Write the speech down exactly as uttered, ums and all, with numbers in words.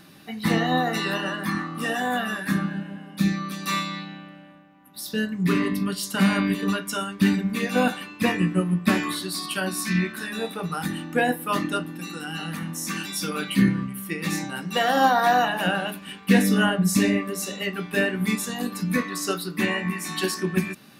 Yeah, yeah, yeah. I'm spending way too much time licking my tongue in the mirror, bending over backwards just to try to see it clearer, but my breath fogged up the glass. So I drew a new face and I laughed. Guess what I've been saying is there ain't no better reason to rid yourself of bandies and just go with it.